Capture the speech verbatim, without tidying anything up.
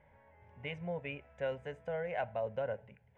This movie tells the story about Dorothy,